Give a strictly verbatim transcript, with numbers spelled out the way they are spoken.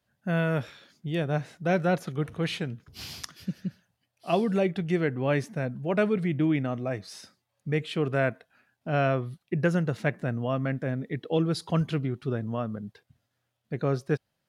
Uh, yeah, that, that that's a good question. I would like to give advice that whatever we do in our lives, make sure that uh, it doesn't affect the environment and it always contribute to the environment because this